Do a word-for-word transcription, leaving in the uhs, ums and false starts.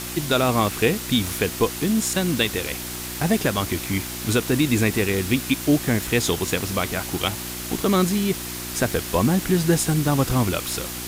dollars en frais, puis vous ne faites pas une scène d'intérêt. Avec la Banque Q, vous obtenez des intérêts élevés et aucun frais sur vos services bancaires courants. Autrement dit, ça fait pas mal plus de scènes dans votre enveloppe, ça.